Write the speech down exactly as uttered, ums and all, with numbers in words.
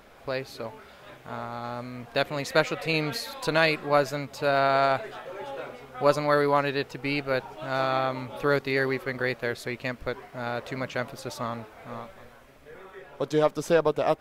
place. So um, definitely special teams tonight wasn't uh, wasn't where we wanted it to be, but um, throughout the year we've been great there. So you can't put uh, too much emphasis on. Uh, what do you have to say about the